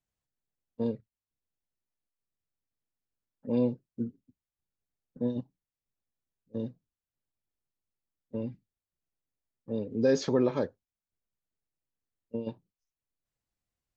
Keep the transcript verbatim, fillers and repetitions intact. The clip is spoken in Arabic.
إمم، إمم، إمم، إمم، إمم، إمم، إمم، دايس في كل حاجة. إمم،